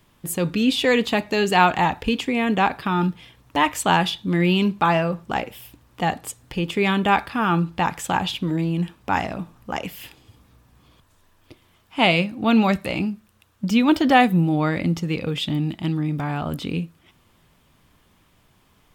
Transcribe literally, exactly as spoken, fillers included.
So be sure to check those out at patreon.com backslash marine bio life. That's patreon.com backslash marine bio life. Hey, one more thing. Do you want to dive more into the ocean and marine biology?